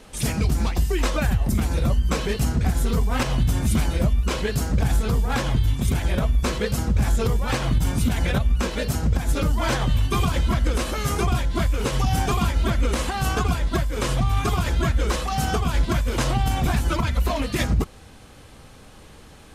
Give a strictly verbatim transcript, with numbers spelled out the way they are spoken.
Stand up, Mike, rebound. Smack it up, flip it, pass it around. Smack it up, flip it, pass it around. Smack it up, flip it, pass it around. Smack it up, flip it, pass it around. The Mike Wreckers, the Mike Wreckers, the Mike Wreckers, the Mike Wreckers, the Mike Wreckers, the Mike Wreckers. Pass the microphone and get.